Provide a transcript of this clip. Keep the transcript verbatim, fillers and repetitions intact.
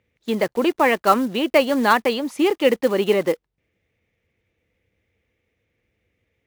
இந்த குடிப்பழக்கம் வீட்டையும் நாட்டையும் சீர்கெடுத்து வருகிறது.